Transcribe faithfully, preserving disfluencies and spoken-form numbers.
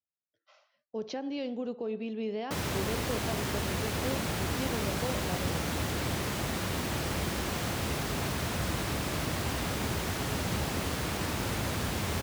Otxandio inguruko ibilbidea ulertu ezagutzen dituzte biciguneko lagunek.